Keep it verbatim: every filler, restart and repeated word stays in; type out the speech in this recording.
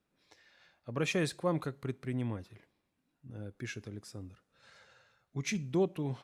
Обращаюсь к вам как предприниматель, пишет Александр. Учить доту